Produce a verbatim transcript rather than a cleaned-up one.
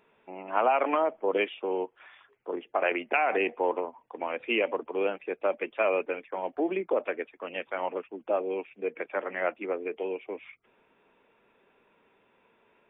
alarma, por eso, pois para evitar e por, como decía, por prudencia está pechada a atención ao público ata que se coñezan os resultados de P C R negativas de todos os